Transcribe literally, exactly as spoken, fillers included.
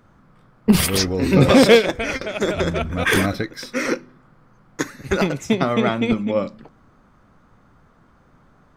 Very well done. Mathematics. That's how random work.